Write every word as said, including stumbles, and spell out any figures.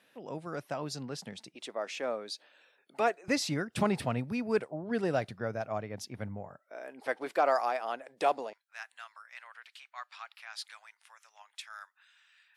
over a thousand listeners to each of our shows. But this year, twenty twenty, we would really like to grow that audience even more. Uh, in fact, we've got our eye on doubling that number in order to keep our podcast going for the long term.